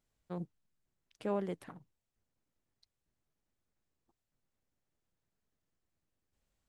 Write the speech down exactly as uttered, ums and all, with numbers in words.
No, ¿qué boleta?